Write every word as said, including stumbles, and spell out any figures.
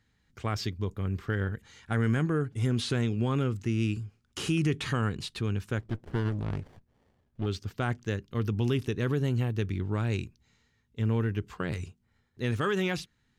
classic book on prayer. I remember him saying one of the key deterrents to an effective prayer life was the fact that, or the belief that everything had to be right in order to pray. And if everything else